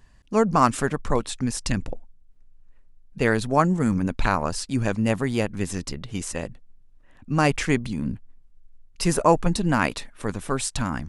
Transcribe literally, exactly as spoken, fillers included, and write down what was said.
Lord Montfort approached Miss Temple. "There is one room in the palace you have never yet visited," he said. "My tribune. 'Tis open to-night for the first time."